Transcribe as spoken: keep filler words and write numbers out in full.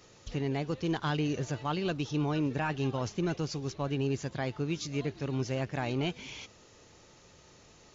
Negotin, ali zahvalila bih i mojim dragim gostima, to su gospodin Ivica Trajković, direktor Muzeja Krajine.